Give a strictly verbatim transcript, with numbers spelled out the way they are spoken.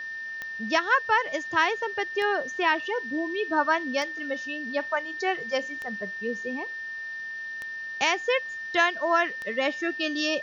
यहाँ पर स्थायी संपत्तियों से आशय भूमि, भवन, यंत्र, मशीन या फर्नीचर जैसी संपत्तियों से है। एसेट्स टर्नओवर रेशियो के लिए